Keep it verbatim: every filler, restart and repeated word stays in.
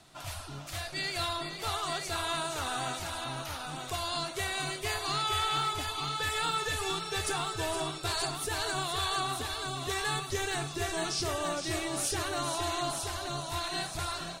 شادی سلام